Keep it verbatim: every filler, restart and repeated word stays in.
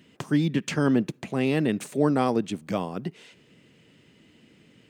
predetermined plan and foreknowledge of God.